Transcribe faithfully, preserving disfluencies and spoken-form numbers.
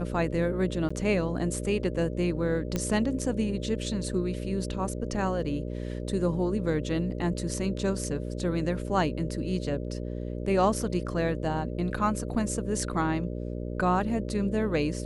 modified their original tale and stated that they were descendants of the Egyptians who refused hospitality to the Holy Virgin and to Saint Joseph during their flight into Egypt. They also declared that, in consequence of this crime, God had doomed their race